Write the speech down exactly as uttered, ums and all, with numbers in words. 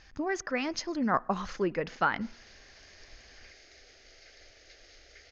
Laura's grandchildren are awfully good fun.